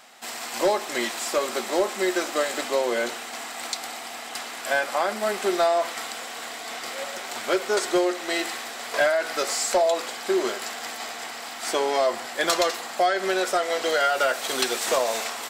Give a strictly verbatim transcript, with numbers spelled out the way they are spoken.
goat meat. So the goat meat is going to go in, and I'm going to now, with this goat meat, add the salt to it. So uh, in about five minutes I'm going to add actually the salt.